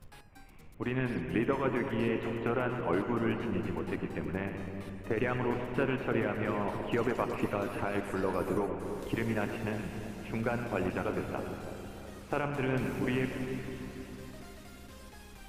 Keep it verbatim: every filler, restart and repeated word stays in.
우리는 리더가 되기에 적절한 얼굴을 지니지 못했기 때문에 대량으로 숫자를 처리하며 기업의 바퀴가 잘 굴러가도록 기름이나 치는 중간 관리자가 됐다. 사람들은 우리의